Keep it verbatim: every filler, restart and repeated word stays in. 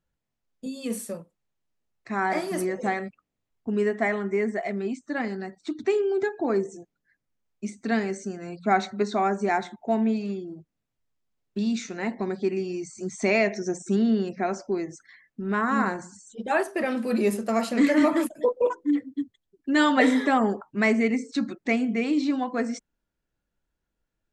Isso. Cara, É isso. comida, thail... comida tailandesa é meio estranho, né? Tipo, tem muita coisa estranha, assim, né? Que eu acho que o pessoal asiático come bicho, né? Come aqueles insetos, assim, aquelas coisas. Mas. Eu tava esperando por isso, eu tava achando que era uma coisa. Não, mas então, mas eles, tipo, tem desde uma coisa